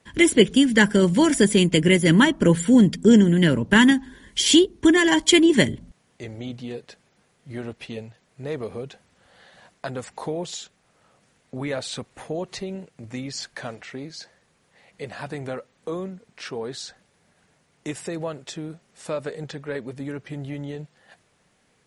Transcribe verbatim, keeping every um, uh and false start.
respectiv dacă vor să se integreze mai profund în Uniunea Europeană și până la ce nivel. Immediate European neighborhood, and of course we are supporting these countries in having their own choice if they want to further integrate with the European Union